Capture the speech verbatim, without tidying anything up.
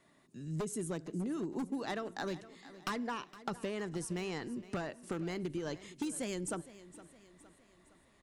this is like new. I don't like, I'm not a fan of this man, but for men to be like, he's saying something